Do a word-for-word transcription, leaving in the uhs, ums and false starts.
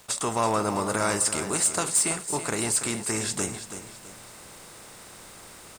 гостувала на Монреальській виставці «Український тиждень».